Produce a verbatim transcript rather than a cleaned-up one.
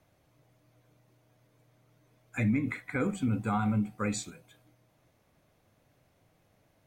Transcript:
A mink coat and a diamond bracelet.